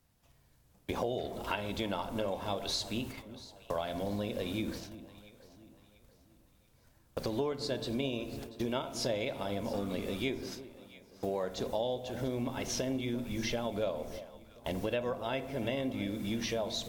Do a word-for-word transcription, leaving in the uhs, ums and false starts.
Behold, I do not know how to speak, for I am only a youth. But the Lord said to me, do not say, I am only a youth, for to all to whom I send you, you shall go, and whatever I command you, you shall speak.